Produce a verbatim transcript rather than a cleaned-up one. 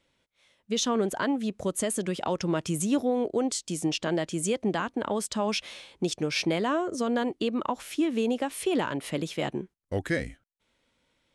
Wir schauen uns an, wie Prozesse durch Automatisierung und diesen standardisierten Datenaustausch nicht nur schneller, sondern eben auch viel weniger fehleranfällig werden. Okay.